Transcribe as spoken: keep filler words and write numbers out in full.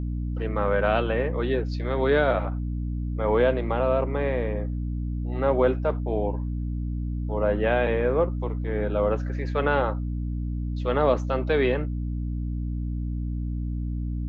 Primaveral, ¿eh? Oye, sí me voy a, me voy a animar a darme una vuelta por, por allá, eh, Edward, porque la verdad es que sí suena, suena bastante bien.